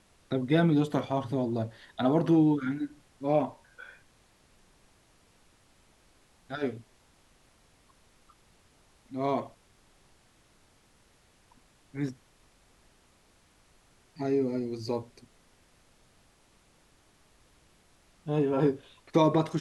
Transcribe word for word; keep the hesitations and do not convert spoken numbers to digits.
طب جامد يا اسطى الحوار ده والله. انا برضو يعني. اه. ايوه. اه. بز- ايوه ايوه بالظبط. ايوه ايوه. بتقعد بقى تخش